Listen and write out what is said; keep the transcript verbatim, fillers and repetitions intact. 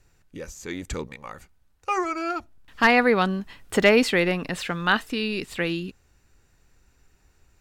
Yes, so you've told me, Marv. Hi, Rona. Hi, everyone. Today's reading is from Matthew three.